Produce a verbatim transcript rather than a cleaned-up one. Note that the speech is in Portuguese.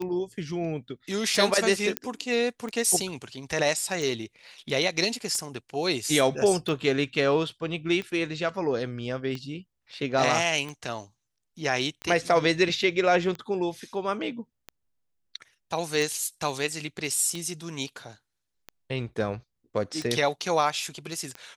Luffy junto. E o Shanks vai, vai descer... vir porque, porque sim, porque interessa a ele. E aí a grande questão depois... E é o dessa... ponto que ele quer os Poneglyph e ele já falou, é minha vez de chegar é, lá. É, então. E aí tem... Mas talvez ele chegue lá junto com o Luffy como amigo. Talvez, talvez ele precise do Nika. Então, pode ser. Que é o que eu acho que precisa.